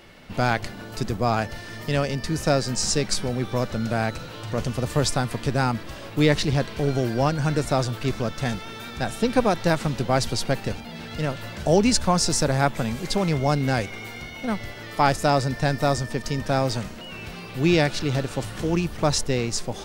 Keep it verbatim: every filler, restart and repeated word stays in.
back to Dubai. You know, in two thousand six, when we brought them back, brought them for the first time for Qidam, we actually had over one hundred thousand people attend. Now, think about that from Dubai's perspective. You know, all these concerts that are happening, it's only one night. You know, five thousand, ten thousand, fifteen thousand. We actually had it for forty plus days for